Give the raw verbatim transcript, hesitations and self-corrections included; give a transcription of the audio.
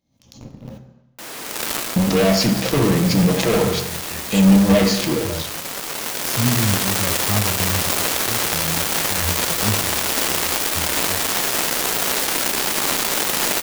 Grassy clearings in the forest and in rice fields.